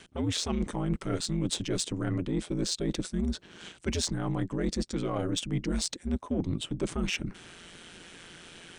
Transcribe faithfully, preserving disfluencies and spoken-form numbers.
I wish some kind person would suggest a remedy for this state of things, for just now my greatest desire is to be dressed in accordance with the fashion.